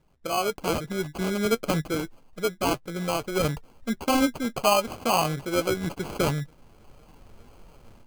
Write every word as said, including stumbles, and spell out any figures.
but all the time he was dreaming of the country of the doctors in Notre Dame, and trying to recall the songs that ever used to sing.